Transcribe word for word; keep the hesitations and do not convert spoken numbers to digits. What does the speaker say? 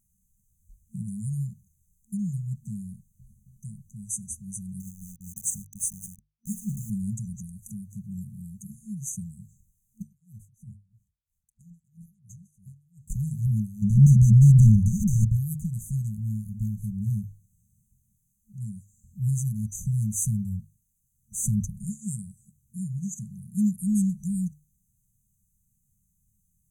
Yeah, I don't know what the thought process was on everybody when this like decision. I think going into the draft, there were people that were like, oh, this is nice. Transcendent center. Oh, oh, what is that? I mean, I mean,